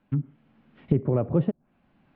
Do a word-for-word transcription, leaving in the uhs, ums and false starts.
Et pour la prochaine